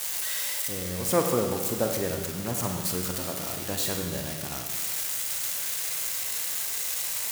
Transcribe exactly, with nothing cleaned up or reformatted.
えー、おそらくこれは僕だけでなく皆さんもそういう方々いらっしゃるんじゃないかなと